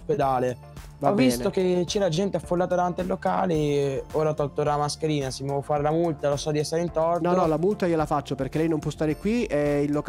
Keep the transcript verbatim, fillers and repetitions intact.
ospedale. Va Ho bene. visto che c'era gente affollata davanti al locale, ora ho tolto la mascherina, se mi devo fare la multa lo so di essere in torto. No, no, la multa gliela faccio perché lei non può stare qui e il locale